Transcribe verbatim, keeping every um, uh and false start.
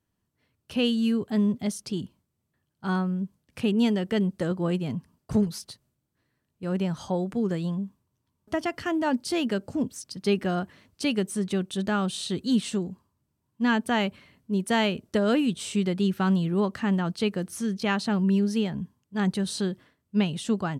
K U N S T， 嗯，可以念得更德国一点 Kunst， 有一点喉部的音。大家看到这个 Kunst 这个这个字就知道是艺术。那在你在德语区的地方，你如果看到这个字加上 museum， 那就是美术馆。